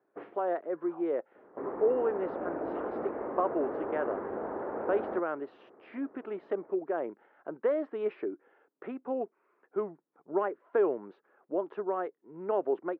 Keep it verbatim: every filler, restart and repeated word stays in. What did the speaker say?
player every year, all in this fantastic bubble together, based around this stupidly simple game. And there's the issue. People who write films, want to write novels, make